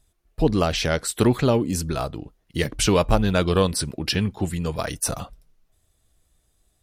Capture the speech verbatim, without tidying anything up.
Podlasiak struchlał i zbladł, jak przyłapany na gorącym uczynku winowajca.